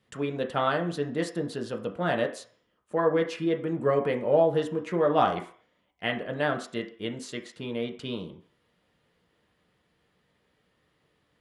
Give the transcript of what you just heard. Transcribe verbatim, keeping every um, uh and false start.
between the times and distances of the planets, for which he had been groping all his mature life, and announced it in sixteen eighteen.